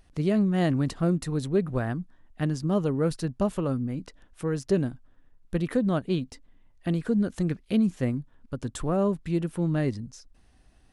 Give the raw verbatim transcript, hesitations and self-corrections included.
The young man went home to his wigwam, and his mother roasted buffalo meat for his dinner, but he could not eat, and he could not think of anything but the twelve beautiful maidens.